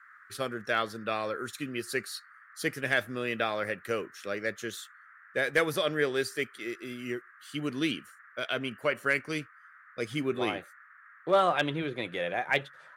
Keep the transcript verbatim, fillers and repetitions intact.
six hundred thousand dollars, or excuse me, a six six and a half million dollar head coach. Like that just that that was unrealistic. It, it, he would leave. I mean, quite frankly, like he would Why? leave. Well, I mean, he was going to get it. I, I